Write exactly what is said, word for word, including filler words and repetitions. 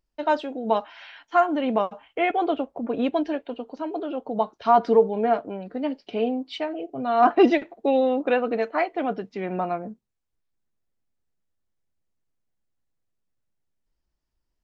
해 가지고 막 사람들이 막 일 번도 좋고 뭐 이 번 트랙도 좋고 삼 번도 좋고 막 다 들어보면 '음 그냥 개인 취향이구나.' 싶고 그래서 그냥 타이틀만 듣지 웬만하면.